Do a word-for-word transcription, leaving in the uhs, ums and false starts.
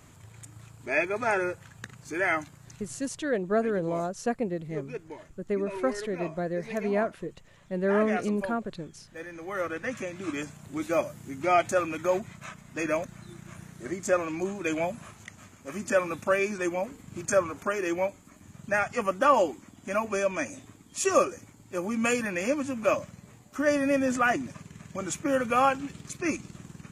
Bag about it. Sit down. His sister and brother-in-law seconded him, but they were frustrated by their heavy outfit and their own incompetence. That in the world that they can't do this with God. If God tell them to go, they don't. If he tell them to move, they won't. If he tell them to praise, they won't. He tell them to pray, they won't. Now, if a dog can obey a man, surely, if we made in the image of God, created in his likeness, when the Spirit of God speaks,